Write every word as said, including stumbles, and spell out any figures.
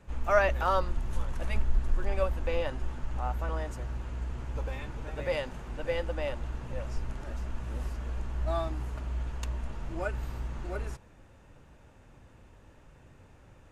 All right, um, I think we're gonna go with the band. Uh, final answer. The band? The, the band. The band, the band. Yes. Nice. Um, what, what is...